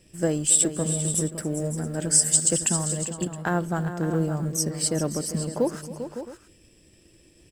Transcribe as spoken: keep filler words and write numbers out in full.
wejściu pomiędzy tłumem rozwścieczonych i awanturujących się robotników?